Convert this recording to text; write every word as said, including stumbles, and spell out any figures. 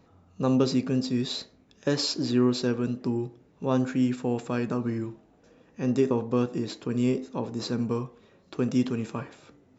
Number sequence IS S Zero seven two one three four five W and Date of birth IS twenty eighth of December twenty twenty five